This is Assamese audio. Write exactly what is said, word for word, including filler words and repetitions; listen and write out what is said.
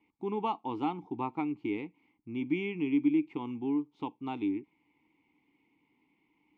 কোনোবা অজান শুভাকাংক্ষীয়ে নিবিড় নিৰিবিলি ক্ষণবোৰ স্বপ্নালীৰ